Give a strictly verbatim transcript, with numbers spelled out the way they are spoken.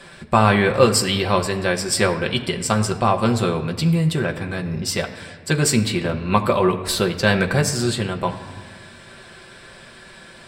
八月二十一号，现在是下午的一点三十八分，所以我们今天就来看看一下这个星期的 Market Outlook。所以在没开始之前呢，帮